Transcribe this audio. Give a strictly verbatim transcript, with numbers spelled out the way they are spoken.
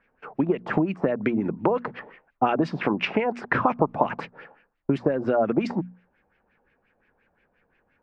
We get tweets at Beating the Book. Uh, this is from Chance Copperpot, who says, uh, the Beast...